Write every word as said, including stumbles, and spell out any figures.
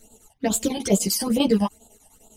Lorsqu'elle eut à se sauver devant